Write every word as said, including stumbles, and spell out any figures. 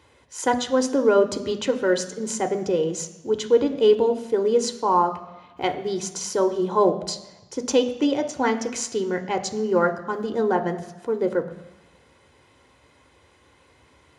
Such was the road to be traversed in seven days, which would enable Phileas Fogg, at least so he hoped, to take the Atlantic steamer at New York on the eleventh for Liverpool.